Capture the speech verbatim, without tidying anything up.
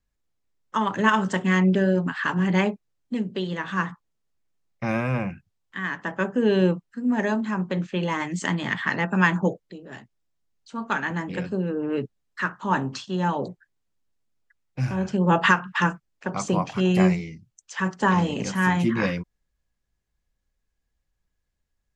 ออกลาออกจากงานเดิมอะค่ะมาได้หนึ่งปีแล้วค่ะอ่าอ่าแต่ก็คือเพิ่งมาเริ่มทำเป็นฟรีแลนซ์อันเนี้ยค่ะได้ประมาณหกเดือนช่วงก่อนอันนั้นก็คือเดือนพักผ่อนเที่ยวอ่ก็ถือาว่าพักพักกับพักสิ่งที่ผ่อนพักใจชักใจเออกับใช่ค่ะ สิ่งที่เหนื่อย